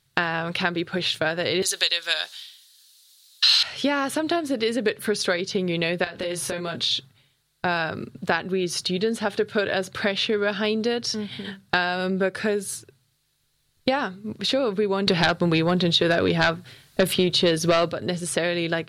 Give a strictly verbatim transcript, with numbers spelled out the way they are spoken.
um, can be pushed further. It is a bit of a, yeah, sometimes it is a bit frustrating, you know, that there's so much um, that we students have to put as pressure behind it, mm-hmm. um, because, yeah, sure, we want to help and we want to ensure that we have a future as well, but necessarily, like,